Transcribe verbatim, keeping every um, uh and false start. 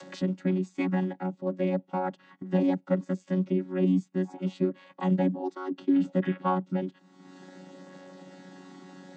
Section twenty-seven uh, for their part, they have consistently raised this issue, and they've also accused the department